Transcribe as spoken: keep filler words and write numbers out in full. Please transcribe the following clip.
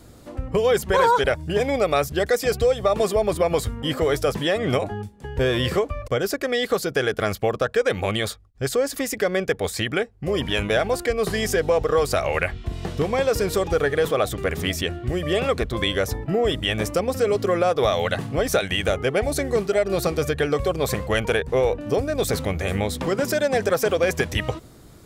Oh, espera, oh. espera. Bien, una más. Ya casi estoy. Vamos, vamos, vamos. Hijo, ¿estás bien, no? Eh, hijo, parece que mi hijo se teletransporta. ¿Qué demonios? ¿Eso es físicamente posible? Muy bien, veamos qué nos dice Bob Ross ahora. Toma el ascensor de regreso a la superficie. Muy bien lo que tú digas. Muy bien, estamos del otro lado ahora. No hay salida. Debemos encontrarnos antes de que el doctor nos encuentre. ¿O dónde nos escondemos? Puede ser en el trasero de este tipo.